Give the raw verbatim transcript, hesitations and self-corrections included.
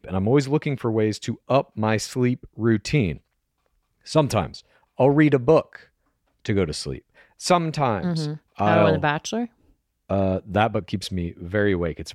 and I'm always looking for ways to up my sleep routine. Sometimes I'll read a book to go to sleep. Sometimes mm-hmm. I'll... Oh, The Bachelor? Uh, that book keeps me very awake. It's